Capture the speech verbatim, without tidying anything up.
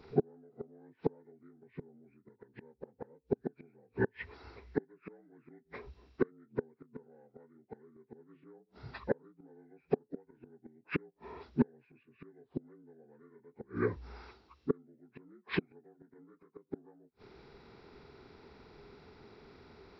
Benvolguts amics, us recordo també que aquest programa